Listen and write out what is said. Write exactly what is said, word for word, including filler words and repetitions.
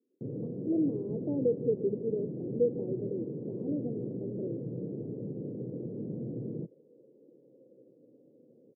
ಮಕ್ಕಳನ್ನ ಆಟ ಆಡೋಕ್ಕೆ ಬಿಡ್ತಿರೋ ತಂದೆ ತಾಯಿಗಳು ಶಾಲೆಗಳನ್ನ ತಂದ್ರೆ